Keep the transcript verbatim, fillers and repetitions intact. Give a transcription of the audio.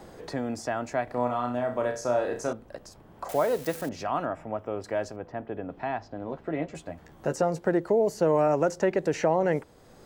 tune soundtrack going on there, but it's a, it's a, it's quite a different genre from what those guys have attempted in the past, and it looks pretty interesting. That sounds pretty cool. So uh, let's take it to Sean and